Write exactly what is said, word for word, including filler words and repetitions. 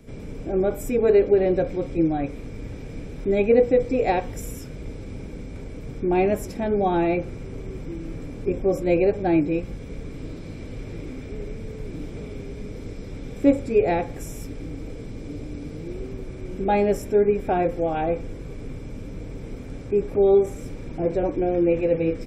And let's see what it would end up looking like. Negative fifty x minus ten y equals negative ninety. fifty x minus thirty-five y equals, I don't know, negative eighteen.